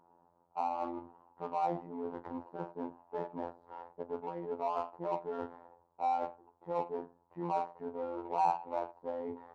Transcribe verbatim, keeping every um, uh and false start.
um, providing you with a consistent thickness. If the blade is off tilted, uh, tilted too much to the left, let's say,